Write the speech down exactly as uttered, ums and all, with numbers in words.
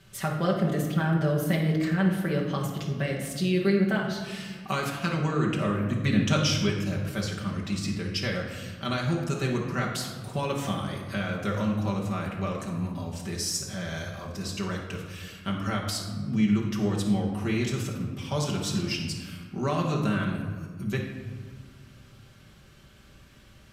have welcomed this plan though, saying it can free up hospital beds. Do you agree with that? I've had a word, or been in touch with uh, Professor Conor Deasy, their chair, and I hope that they would perhaps qualify uh, their unqualified welcome of this uh, of this directive, and perhaps we look towards more creative and positive solutions rather than